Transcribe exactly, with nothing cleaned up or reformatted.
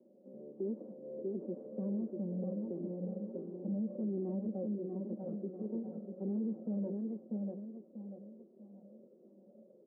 Estamos en una semana, amazing united by united by each other, and understand, and understand, and understand.